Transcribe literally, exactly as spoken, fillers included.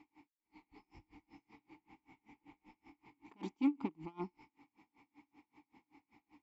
Картинка два.